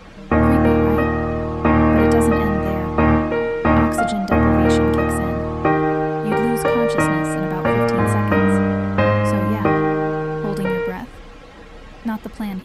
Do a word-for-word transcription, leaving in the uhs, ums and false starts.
Creepy, right? But it doesn't end there. Oxygen deprivation kicks in. You'd lose consciousness in about fifteen seconds. So yeah, holding your breath. Not the plan.